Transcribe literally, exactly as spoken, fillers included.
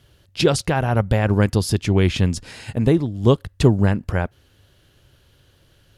just got out of bad rental situations, and they look to RentPrep